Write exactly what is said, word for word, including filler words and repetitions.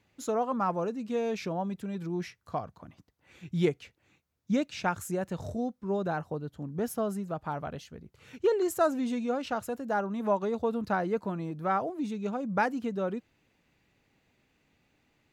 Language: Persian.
سراغ مواردی که شما میتونید روش کار کنید. یک یک شخصیت خوب رو در خودتون بسازید و پرورش بدید. یه لیست از ویژگی‌های شخصیت درونی واقعی خودتون تهیه کنید و اون ویژگی‌های بدی که دارید